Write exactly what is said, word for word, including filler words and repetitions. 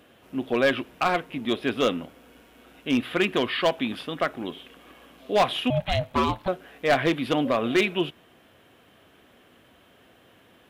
no Colégio Arquidiocesano, em frente ao shopping Santa Cruz. O assunto em pauta é a revisão da Lei dos